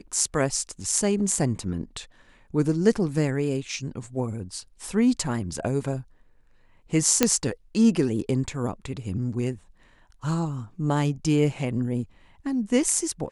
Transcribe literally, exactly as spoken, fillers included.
expressed the same sentiment, with a little variation of words, three times over, his sister eagerly interrupted him with, "Ah, my dear Henry, and this is what